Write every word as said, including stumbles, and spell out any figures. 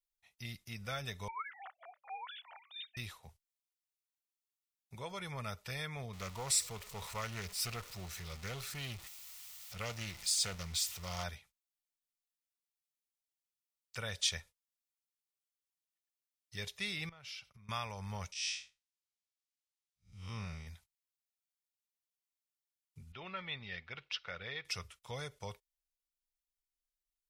i i dalje stihu. Govorimo na temu da Gospod pohvaljuje crkvu u Filadelfiji radi sedam stvari. Treće. Jer ti imaš malo moći. Hmm. Dunamin je grčka reč od koje pot...